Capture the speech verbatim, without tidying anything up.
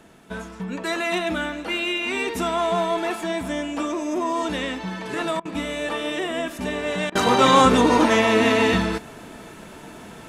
دل من بی تو مثل زندونه، دلم گرفته خدا دونه.